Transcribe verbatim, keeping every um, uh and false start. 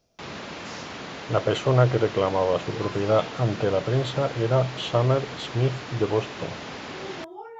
La persona que reclamaba su propiedad ante la prensa era Sumner Smith de Boston.